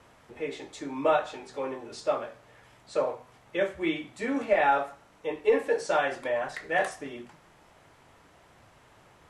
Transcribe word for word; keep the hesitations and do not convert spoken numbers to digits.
the patient too much and it's going into the stomach. So if we do have an infant-sized mask, that's the